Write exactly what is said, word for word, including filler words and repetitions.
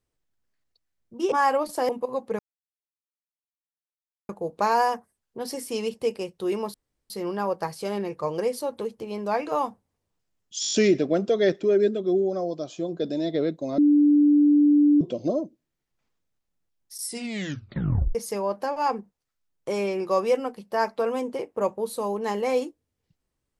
Bien, Mar, vos sabés, un poco preocupada. No sé si viste que estuvimos en una votación en el Congreso. ¿Estuviste viendo algo? Sí, te cuento que estuve viendo que hubo una votación que tenía que ver con adultos, ¿no? Sí. Que se votaba, el gobierno que está actualmente propuso una ley